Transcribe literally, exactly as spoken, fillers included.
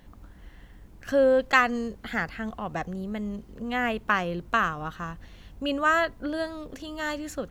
คือการหาทางออกแบบนี้มันง่ายไปหรือเปล่าอะคะมินว่าเรื่องที่ง่ายที่สุด